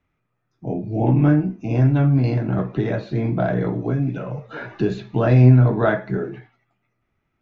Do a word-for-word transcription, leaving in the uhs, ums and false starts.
A woman and a man are passing by a window displaying a record.